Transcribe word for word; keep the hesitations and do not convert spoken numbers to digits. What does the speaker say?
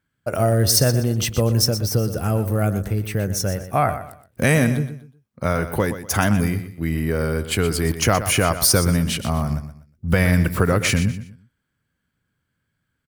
what our seven-inch bonus episodes over on the Patreon site are. And uh, quite timely, we uh, chose a Chop Shop seven-inch on band production.